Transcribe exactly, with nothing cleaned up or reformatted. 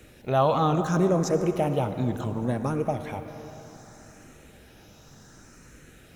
แล้วลูกค้าได้ลองใช้บริการอย่างอื่นของโรงแรมบ้างหรือเปล่าครับ